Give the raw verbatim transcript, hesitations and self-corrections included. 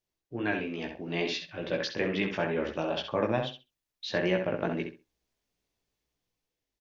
Una línia que uneix els extrems inferiors de les cordes seria perpendicular.